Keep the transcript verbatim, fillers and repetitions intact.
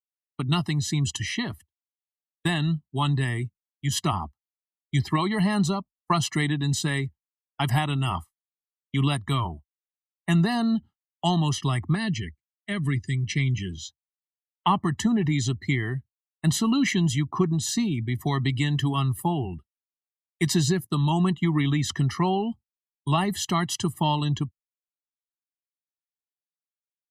but nothing seems to shift. Then, one day, you stop. You throw your hands up, frustrated, and say, "I've had enough." You let go. And then, almost like magic, everything changes. Opportunities appear, and solutions you couldn't see before begin to unfold. It's as if the moment you release control, life starts to fall into